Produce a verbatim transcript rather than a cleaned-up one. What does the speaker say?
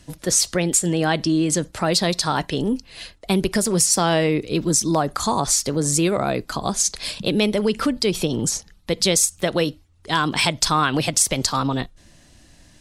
the sprints and the ideas of prototyping. And because it was so, it was low cost, it was zero cost, it meant that we could do things, but just that we um, had time. We had to spend time on it.